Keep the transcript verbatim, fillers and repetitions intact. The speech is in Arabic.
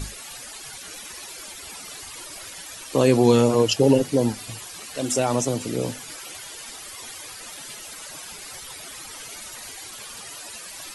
طيب والشغل اصلا كام ساعة مثلا في اليوم؟